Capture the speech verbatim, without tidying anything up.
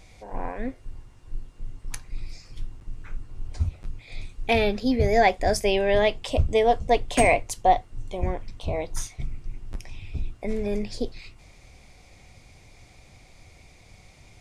long. And he really liked those. They were like, they looked like carrots, but they weren't carrots. And then he